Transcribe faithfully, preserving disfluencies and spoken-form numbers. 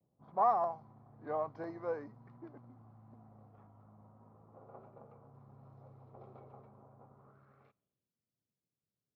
Smile. You're on T V.